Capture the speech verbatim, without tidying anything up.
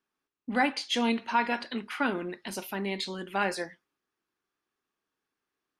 Wright joined Pygott and Crone as a financial advisor.